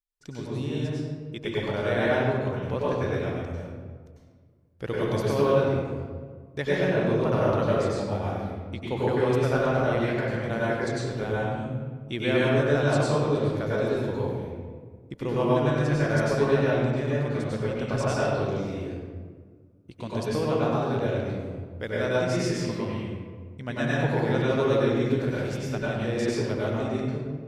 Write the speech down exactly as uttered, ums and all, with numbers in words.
últimos días y te compraré algo con el importe de la venta. Pero contestó la digo, deja el algo para otra vez, compadre, y cogió esta lámpara vieja que me traje de su terreno y ve a vender las ojos de los mercaderes del cobre, y probablemente sacarás por ella algún dinero que nos permita pasar todo el día. Y contestó la madre de la digo, verdad dices, hijo mío, y mañana cogeré el oro del hilo que trajiste también de ese lugar maldito